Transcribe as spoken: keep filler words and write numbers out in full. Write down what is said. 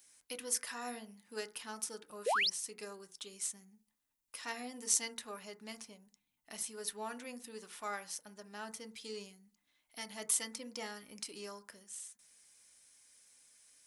It was Chiron who had counseled Orpheus to go with Jason. Chiron the centaur had met him as he was wandering through the forest on the mountain Pelion, and had sent him down into Iolcus.